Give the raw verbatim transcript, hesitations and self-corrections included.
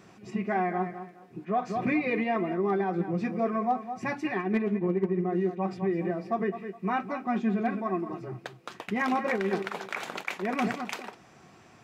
सिकाएका drugs free area भनेर उहाँले आज घोषित गर्नुभयो। साँच्चै नै हामीले पनि भोलिको दिनमा यो ड्रग्स फ्री एरिया सबै मार्तम कन्स्टिट्युसनलाई बनाउनुपर्छ। यहाँ मात्रै होइन, हेर्नुहोस्